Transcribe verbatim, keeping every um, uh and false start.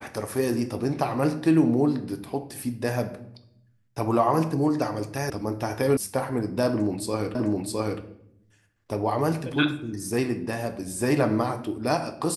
الاحترافيه دي. طب انت عملت له مولد تحط فيه الذهب؟ طب ولو عملت مولد عملتها، طب ما انت هتعمل تستحمل الذهب المنصهر المنصهر. طب وعملت لا، بولشنج ازاي للذهب؟ ازاي لمعته؟ لا قصه.